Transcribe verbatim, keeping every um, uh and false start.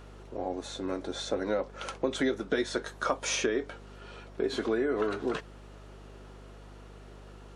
while the cement is setting up. Once we have the basic cup shape, basically, or, or